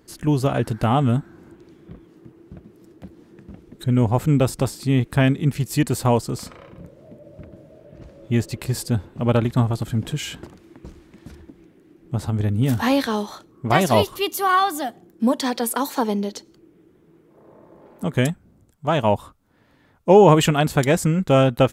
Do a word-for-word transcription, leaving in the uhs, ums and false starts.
Lose alte Dame. Wir können nur hoffen, dass das hier kein infiziertes Haus ist. Hier ist die Kiste. Aber da liegt noch was auf dem Tisch. Was haben wir denn hier? Weihrauch. Weihrauch. Das riecht wie zu Hause. Mutter hat das auch verwendet. Okay. Weihrauch. Oh, habe ich schon eins vergessen? Da, da